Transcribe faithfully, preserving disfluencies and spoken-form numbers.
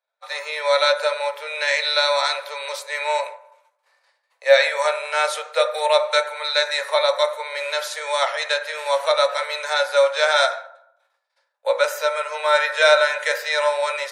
ولا تموتن إلا وأنتم مسلمون. يا أيها الناس اتقوا ربكم الذي خلقكم من نفس واحدة وخلق منها زوجها وبث منهما رجالا كثيرا ونساء